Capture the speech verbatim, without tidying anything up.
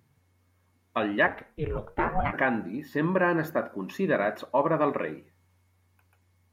El llac i l'octàgon a Kandy sempre han estat considerats obra del rei.